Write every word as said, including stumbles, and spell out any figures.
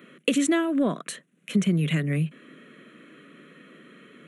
"It is now what?" continued Henry.